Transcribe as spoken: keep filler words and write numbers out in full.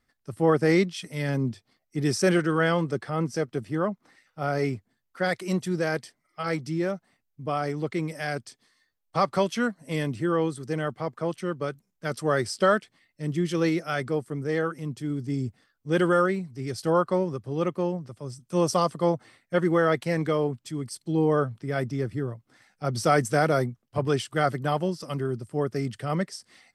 the fourth age, and it is centered around the concept of hero. I crack into that idea by looking at pop culture and heroes within our pop culture, but that's where I start. And usually I go from there into the literary, the historical, the political, the philosophical, everywhere I can go to explore the idea of hero. Uh, besides that, I publish graphic novels under the Fourth Age Comics,